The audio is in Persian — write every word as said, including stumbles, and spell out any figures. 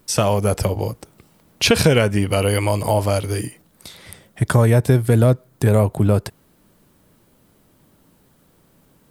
سعادت آباد، چه خردی برای من آورده ای؟ حکایت ولاد دراکولات.